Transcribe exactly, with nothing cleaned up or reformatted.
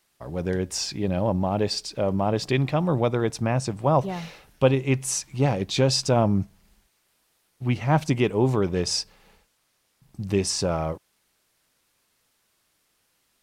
or whether it's, you know, a modest, uh, modest income or whether it's massive wealth. Yeah. But it, it's, yeah, it's just, um, we have to get over this, this, uh,